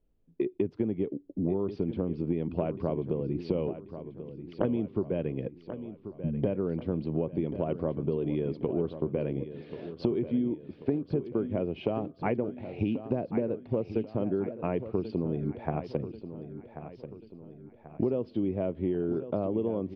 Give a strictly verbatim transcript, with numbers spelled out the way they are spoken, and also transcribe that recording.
it's going to get worse in terms of the implied probability. So, I mean, for betting it. Better in terms of what the implied probability is, but worse for betting it. So if you think Pittsburgh has a shot, I don't hate that bet at plus six hundred. I personally am passing. What else do we have here? Uh, a little on